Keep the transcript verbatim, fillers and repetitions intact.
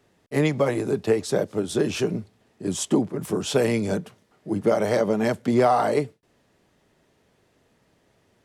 Anybody that takes that position is stupid for saying it. We've got to have an F B I